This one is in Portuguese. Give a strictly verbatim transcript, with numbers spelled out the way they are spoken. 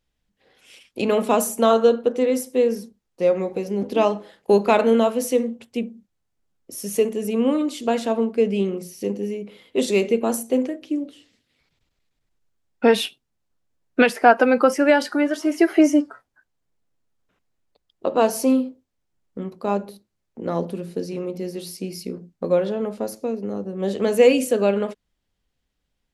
E não faço nada para ter esse peso. É o meu peso natural. Com a carne andava sempre tipo sessenta e muitos, baixava um bocadinho. sessenta e... Eu cheguei a ter quase setenta quilos. Pois. Mas se calhar também conciliaste com o exercício físico. Opa, sim, um bocado. Na altura fazia muito exercício. Agora já não faço quase nada. Mas, mas é isso, agora não